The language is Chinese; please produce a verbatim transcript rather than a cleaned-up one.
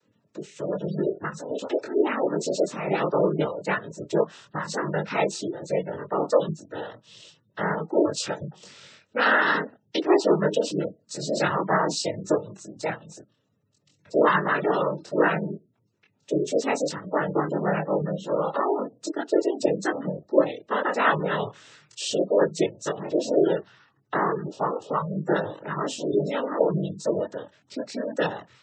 不说，就是马上就说哎可以啊，我们这些材料都有，这样子就马上的开启了这个包粽子的呃过程。那一开始我们就是只是想要包咸粽子这样子，结果阿妈就突然就去菜市场逛一逛，就回来跟我们说，哦，这个最近减粽很贵，不知道大家有没有吃过减粽，就是嗯黄黄的，然后是面和米做的 ，Q Q 的，